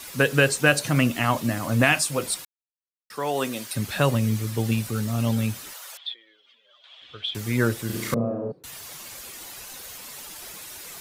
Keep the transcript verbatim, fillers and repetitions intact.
that, that's that's coming out now, and that's what's controlling and compelling the believer not only to you know, persevere through the trials.